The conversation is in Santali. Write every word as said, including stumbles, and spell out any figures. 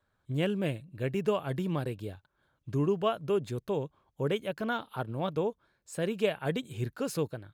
ᱧᱮᱞ ᱢᱮ, ᱜᱟᱹᱰᱤ ᱫᱚ ᱟᱹᱰᱤ ᱢᱟᱨᱮ ᱜᱮᱭᱟ ᱾ ᱫᱩᱲᱩᱵᱼᱟᱜ ᱫᱚ ᱡᱚᱛᱚ ᱚᱲᱮᱡ ᱟᱠᱟᱱᱟ ᱟᱨ ᱱᱚᱶᱟ ᱫᱚ ᱥᱟᱹᱨᱤᱜᱮ ᱟᱹᱰᱤ ᱦᱤᱨᱠᱟᱹ ᱥᱚ ᱠᱟᱱᱟ ᱾